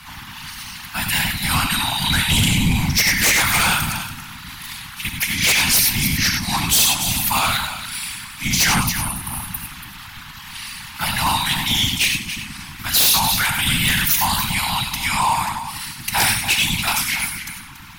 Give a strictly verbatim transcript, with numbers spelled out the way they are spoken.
و درمیان مؤمنین چه شود که پیش از هیچ منصور ایجاد و نام نیک و سابقه عرفانی آن دیار تحکیم بخشد.